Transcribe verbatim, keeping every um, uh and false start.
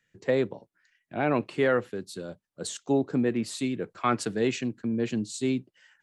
the table. And I don't care if it's a, a school committee seat, a conservation commission seat,